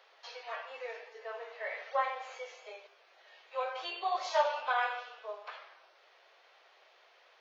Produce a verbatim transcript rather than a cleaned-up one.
She didn't want either of them to go with her, and Gwen insisted. Your people shall be my people.